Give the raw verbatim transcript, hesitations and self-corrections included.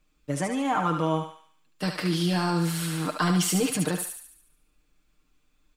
väzenie, alebo... Tak ja v... ani si nechcem predstaviť.